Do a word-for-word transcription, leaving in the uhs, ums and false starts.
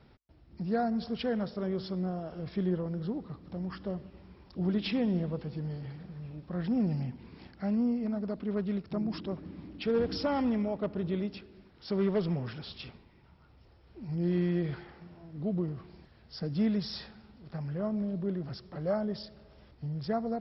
Я не случайно остановился на филированных звуках, потому что увлечение вот этими упражнениями, они иногда приводили к тому, что человек сам не мог определить свои возможности. И губы садились, утомленные были, воспалялись, и нельзя было